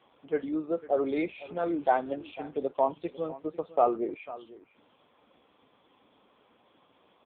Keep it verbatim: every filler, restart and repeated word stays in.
introduces a relational dimension to the consequences of salvation.